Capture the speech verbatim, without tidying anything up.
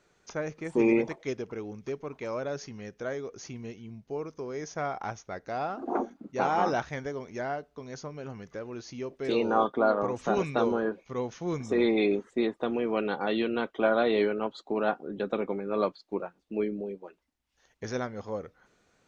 ¿Sabes qué? Sí, Felizmente que te pregunté porque ahora si me traigo, si me importo esa hasta acá, ya ajá. la gente con, ya con eso me los metí al bolsillo, Sí, no, pero claro, está, está profundo, muy, profundo. sí, sí, está muy buena. Hay una clara y hay una oscura. Yo te recomiendo la oscura, es muy, muy buena. Esa es la mejor.